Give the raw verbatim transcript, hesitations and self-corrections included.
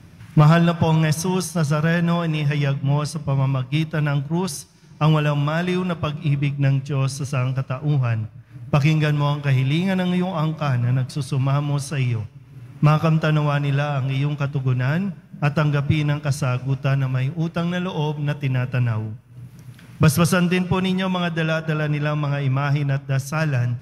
Mahal na pong Jesus Nazareno, inihayag mo sa pamamagitan ng krus ang walang maliw na pag-ibig ng Diyos sa sangkatauhan. Pakinggan mo ang kahilingan ng iyong angkan na nagsusumamo sa iyo. Makamtanawa nila ang iyong katugunan at tanggapin ang kasagutan na may utang na loob na tinatanaw. Basbasan din po ninyo mga dala-dala nilang mga imahin at dasalan